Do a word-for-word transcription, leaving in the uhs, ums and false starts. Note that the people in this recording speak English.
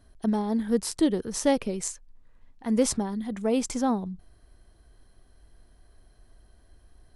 a man who had stood at the staircase, and this man had raised his arm.